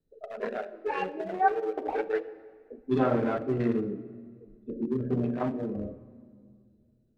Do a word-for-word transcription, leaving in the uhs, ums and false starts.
Mira, la verdad que se puso en el campo, ¿no?